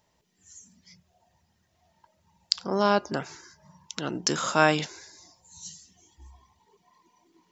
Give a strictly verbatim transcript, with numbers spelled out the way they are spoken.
ладно отдыхай